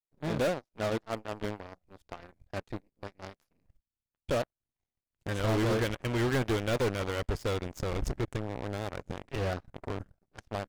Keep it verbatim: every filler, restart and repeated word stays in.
Yeah. No, no, I'm, I'm doing well. It was fine. Had two late nights. But, and uh, we were gonna, and we were gonna do another another episode, and so it's a good thing that we're not. I think. Yeah. We're, that's my